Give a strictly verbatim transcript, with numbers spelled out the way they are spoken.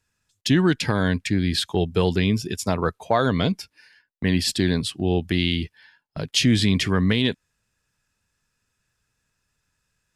do return to the school buildings. It's not a requirement. Many students will be uh, choosing to remain at